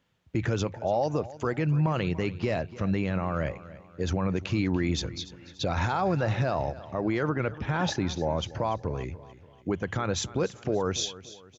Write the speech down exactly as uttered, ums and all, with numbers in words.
because of all the friggin' money they get from the N R A is one of the key reasons. So how in the hell are we ever going to pass these laws properly with the kind of split force